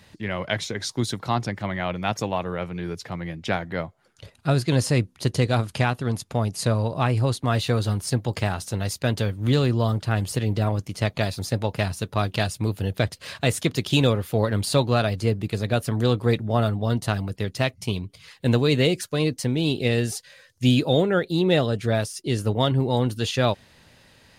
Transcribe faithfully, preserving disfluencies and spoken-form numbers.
you know, extra exclusive content coming out, and that's a lot of revenue that's coming in. Jack, go. I was going to say, to take off of Catherine's point, so I host my shows on Simplecast, and I spent a really long time sitting down with the tech guys from Simplecast at Podcast Movement. In fact, I skipped a keynote for it, and I'm so glad I did, because I got some real great one-on-one time with their tech team. And the way they explained it to me is the owner email address is the one who owns the show.